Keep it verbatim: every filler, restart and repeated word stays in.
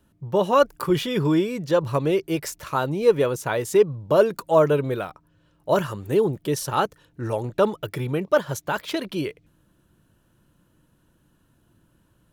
बहुत खुशी हुई जब हमें एक स्थानीय व्यवसाय से बल्क ऑर्डर मिला और हमने उनके साथ लॉन्ग टर्म अग्रीमेंट पर हस्ताक्षर किए।